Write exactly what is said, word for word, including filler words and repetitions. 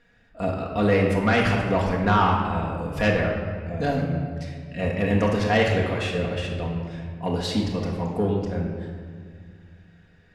Uh, alleen voor mij gaat de dag erna uh, verder. Uh, ja. en, en, en dat is eigenlijk als je, als je dan alles ziet wat er van komt. En